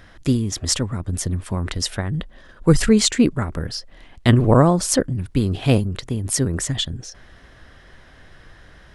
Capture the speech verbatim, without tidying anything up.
These, Mister Robinson informed his friend, were three street robbers, and were all certain of being hanged the ensuing sessions.